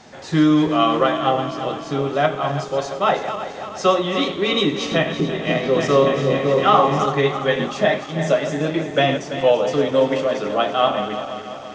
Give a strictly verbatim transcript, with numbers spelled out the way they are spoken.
two uh, right arms or two left arms for spike. So you need, really need to check the angle. So the arms, okay, when you check inside, it's a little bit bent forward, so you know which one is the right arm and which